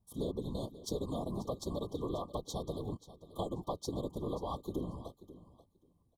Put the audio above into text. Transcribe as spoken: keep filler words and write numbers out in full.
ലേബലിന് ചെറുനാരങ്ങ പച്ചനിറത്തിലുള്ള പശ്ചാത്തലവും കടും പച്ചനിറത്തിലുള്ള വാക്കുകളുമുണ്ട്.